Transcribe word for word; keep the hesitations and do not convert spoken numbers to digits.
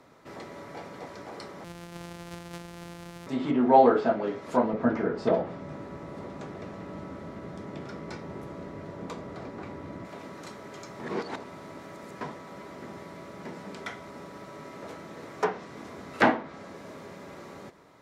The heated roller assembly from the printer itself.